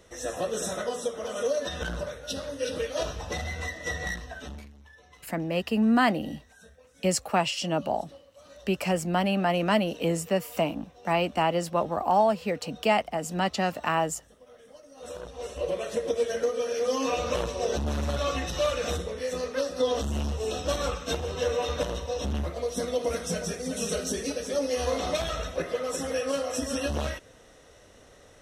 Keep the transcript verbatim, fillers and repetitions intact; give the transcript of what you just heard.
From making money is questionable because money, money, money is the thing, right? That is what we're all here to get as much of as